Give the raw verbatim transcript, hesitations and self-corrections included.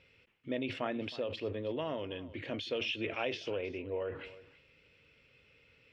many find themselves living alone and become socially isolating or